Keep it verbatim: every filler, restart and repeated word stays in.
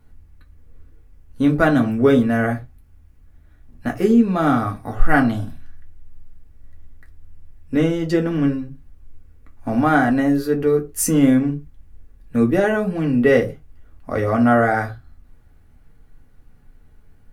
Nyimpa na mboa nyinara. Na eyi ma ɔhrane. Ne gye mun Oma ne nso do team na obiara hu nde oyo onara.